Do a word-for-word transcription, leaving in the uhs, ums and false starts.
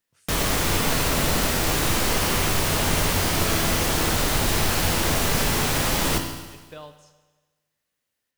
It felt